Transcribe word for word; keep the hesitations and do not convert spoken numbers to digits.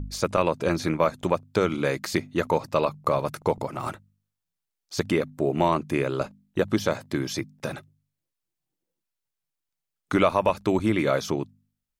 missä talot ensin vaihtuvat tölleiksi ja kohta lakkaavat kokonaan. Se kieppuu maantiellä ja pysähtyy sitten. Kylä havahtuu hiljaisuuteen